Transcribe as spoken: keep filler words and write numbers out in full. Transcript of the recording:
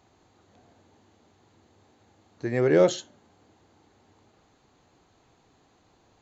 ты не врешь